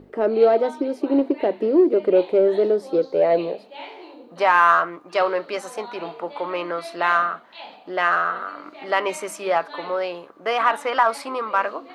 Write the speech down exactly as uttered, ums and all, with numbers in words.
cambio haya sido significativo, yo creo que desde los siete años ya, ya uno empieza a sentir un poco menos la, la, la necesidad como de, de dejarse de lado. Sin embargo,